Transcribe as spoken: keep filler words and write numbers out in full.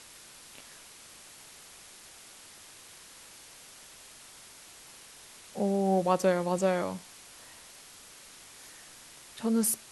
어, 맞아요, 맞아요. 저는 스-